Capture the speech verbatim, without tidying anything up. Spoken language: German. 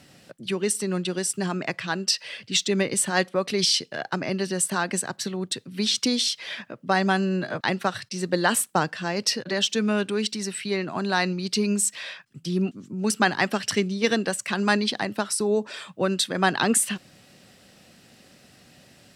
Juristinnen und Juristen haben erkannt, die Stimme ist halt wirklich äh, am Ende des Tages absolut wichtig, weil man äh, einfach diese Belastbarkeit der Stimme durch diese vielen Online-Meetings, die muss man einfach trainieren. Das kann man nicht einfach so. Und wenn man Angst hat,